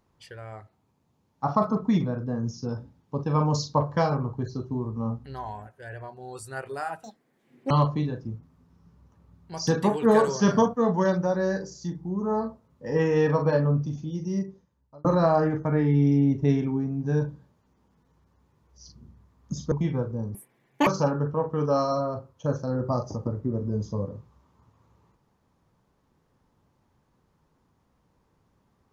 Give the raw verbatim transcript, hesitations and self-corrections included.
Ce l'ha. Ha fatto qui Verdance. Potevamo spaccarlo questo turno. No, eravamo snarlati. No, fidati. Ma se proprio, se proprio vuoi andare sicuro e vabbè non ti fidi, allora io farei Tailwind. Quiver Dance. Poi sarebbe proprio da... cioè sarebbe pazza per Quiver Dance ora.